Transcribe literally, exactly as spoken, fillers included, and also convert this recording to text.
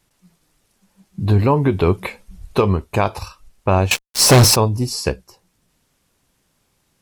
de Languedoc, tome quatre, page cinq cent dix-sept.